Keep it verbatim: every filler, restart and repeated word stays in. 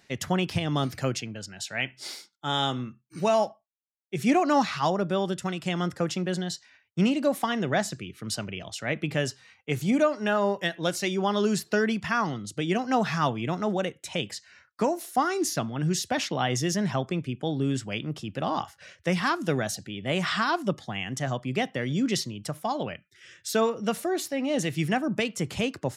a twenty K a month coaching business, right? Um, well, if you don't know how to build a twenty K a month coaching business, you need to go find the recipe from somebody else, right? Because if you don't know, let's say you want to lose thirty pounds, but you don't know how, you don't know what it takes, go find someone who specializes in helping people lose weight and keep it off. They have the recipe. They have the plan to help you get there. You just need to follow it. So the first thing is, if you've never baked a cake before,